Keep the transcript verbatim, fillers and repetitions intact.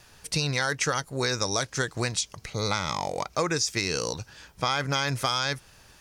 fifteen-yard truck with electric winch plow. Otisfield, five nine five,